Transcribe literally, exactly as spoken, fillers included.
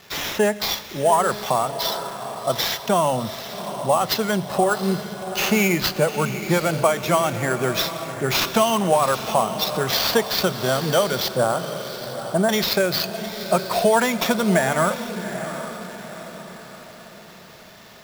six water pots of stone. Lots of important keys that were given by John here. There's, there's stone water pots. There's six of them. Notice that. And then he says, according to the manner